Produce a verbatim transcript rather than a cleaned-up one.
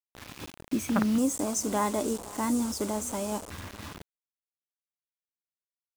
Di sini saya sudah ada ikan yang sudah saya